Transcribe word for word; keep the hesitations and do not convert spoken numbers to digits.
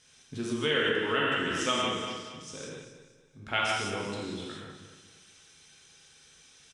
"It is a very peremptory summons," he said, and passed the note to his room.